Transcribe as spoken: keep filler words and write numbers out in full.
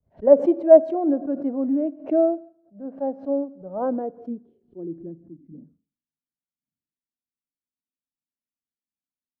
La situation ne peut évoluer que de façon dramatique pour les classes populaires.